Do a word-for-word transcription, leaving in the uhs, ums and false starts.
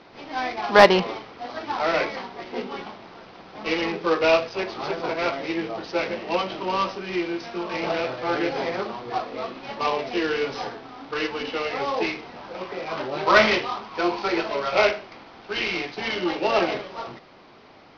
Ready. Alright. Aiming for about six or six and a half meters per second launch velocity. It is still aimed at target. Volunteer is bravely showing his teeth. Bring it. Don't sing it, Loretta. Alright. Three, two, one.